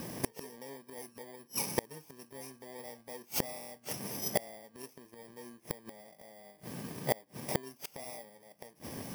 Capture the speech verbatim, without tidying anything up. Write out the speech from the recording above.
This is a low grade board. So this is a green board on both sides. Uh, this is removed from the uh, uh, police firing, I think.